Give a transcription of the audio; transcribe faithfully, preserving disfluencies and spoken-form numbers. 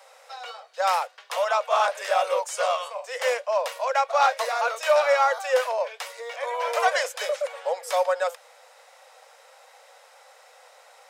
Yeah, how the party you look so? T A O, how the party you look so? T O A R T A O. What a business? Um, so when you